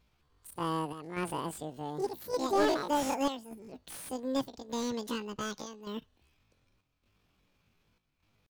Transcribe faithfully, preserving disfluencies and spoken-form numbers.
So that Mazda S U V. You can see the yeah, damage. There's, there's significant damage on the back end there.